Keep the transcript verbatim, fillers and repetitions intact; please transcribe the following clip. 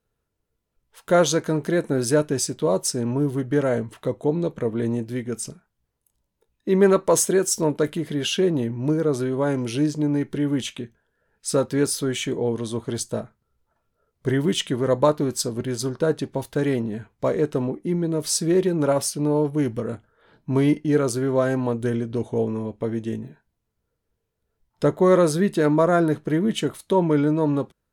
В каждой конкретно взятой ситуации мы выбираем, в каком направлении двигаться. Именно посредством таких решений мы развиваем жизненные привычки, соответствующие образу Христа. Привычки вырабатываются в результате повторения, поэтому именно в сфере нравственного выбора мы и развиваем модели духовного поведения. Такое развитие моральных привычек в том или ином направлении